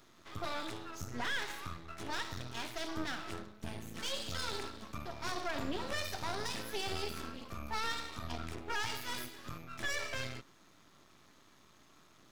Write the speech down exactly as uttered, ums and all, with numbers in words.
First, last, watch S M now and stay tuned to our newest online series with fun and prizes